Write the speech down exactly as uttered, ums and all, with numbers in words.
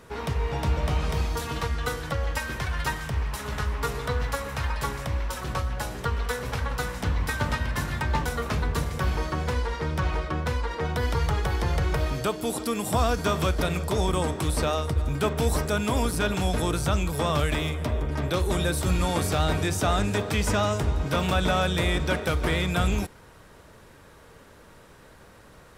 د پښتونخوا د وطن کور او کوڅه د پښتنو ظلم غورځنګ غواړي د اولسونو ساند ساند کیسه د ملالې د ټپې ننګ